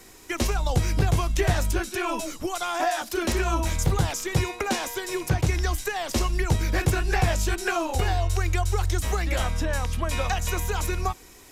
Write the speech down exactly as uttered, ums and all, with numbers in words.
fellow, never gas to do what I have to do. Splashing you, blasting you, taking your stash from you. International bell ringer, ruckus bringer, downtown swinger, exercising my